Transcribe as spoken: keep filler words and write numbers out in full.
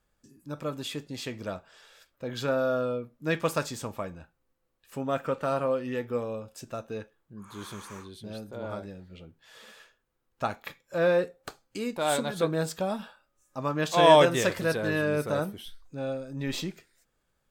naprawdę świetnie się gra. Także, no i postaci są fajne. Fumako Taro i jego cytaty. dziesięć na dziesięć. Nie, tak. Nie, wyżej. Tak. E, I tak, w sumie znaczy... do mięska. A mam jeszcze o, jeden nie, sekretny ten e, newsik.